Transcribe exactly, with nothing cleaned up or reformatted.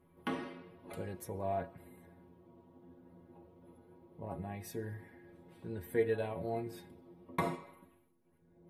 but it's a lot, a lot nicer than the faded out ones.